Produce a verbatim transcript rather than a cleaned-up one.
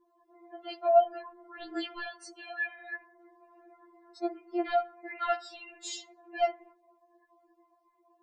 they all work really well together. And, you know, they're not huge, but